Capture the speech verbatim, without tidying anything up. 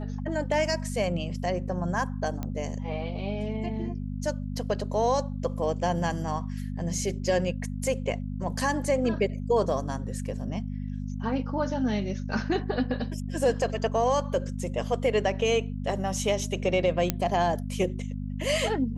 あの大学生にふたりともなったので、へちょ、ちょこちょこっとこう旦那の、あの出張にくっついて、もう完全に別行動なんですけどね。最高じゃないですか。そうちょこちょこっとくっついて、ホテルだけあのシェアしてくれればいいからって言って。